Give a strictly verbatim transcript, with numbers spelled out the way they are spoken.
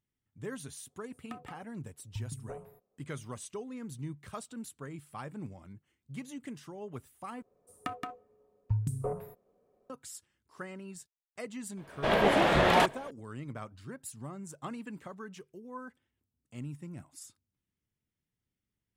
There's a spray paint pattern that's just right. Because Rust-Oleum's new Custom Spray five in one gives you control with five hooks, crannies, edges, and curves without worrying about drips, runs, uneven coverage, or anything else.